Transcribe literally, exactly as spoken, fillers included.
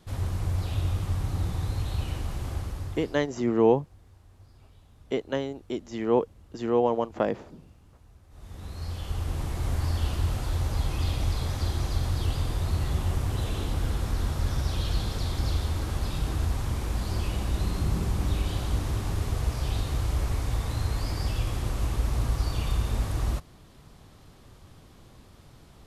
eight nine zero eight nine eight zero zero one one five.